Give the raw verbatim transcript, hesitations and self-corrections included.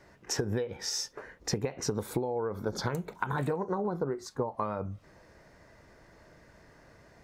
to this to get to the floor of the tank, and I don't know whether it's got um,